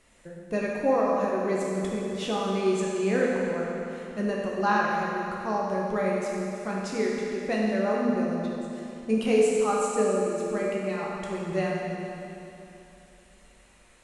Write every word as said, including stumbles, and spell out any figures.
that a quarrel had arisen between the Shawnees and the Iroquois, and that the latter had recalled their braves from the frontier to defend their own villages in case of hostilities breaking out between them